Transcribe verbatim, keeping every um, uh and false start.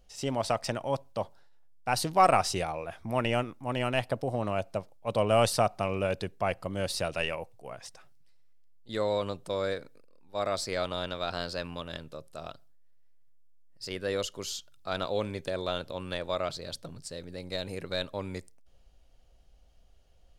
Simo Saksen Otto päässyt varasijalle. Moni on, moni on ehkä puhunut, että Otolle olisi saattanut löytyä paikka myös sieltä joukkueesta. Joo, no toi varasija on aina vähän semmoinen, tota, siitä joskus aina onnitellaan, että onnea varasijasta, mutta se ei mitenkään hirveän onnit,